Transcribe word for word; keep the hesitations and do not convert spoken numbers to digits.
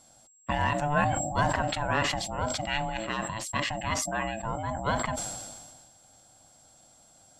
Hello everyone, welcome to Rasha's World. Today we have a special guest, Marnie Goldman. Welcome.